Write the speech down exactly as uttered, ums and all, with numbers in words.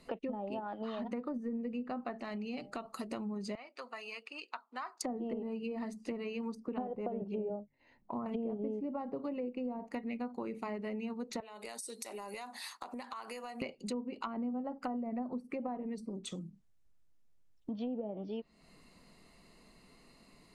कठिनाइयां आनी है ना। देखो जिंदगी का पता नहीं है कब खत्म हो जाए, तो वही है कि अपना चलते जी रहिए, हंसते रहिए, हर मुस्कुराते पल रहिए। जियो। और जी क्या, जी पिछली बातों को लेके याद करने का कोई फायदा नहीं है, वो चला गया सो चला गया। अपना आगे वाले जो भी आने वाला कल है ना, उसके बारे में सोचो। जी बहन जी।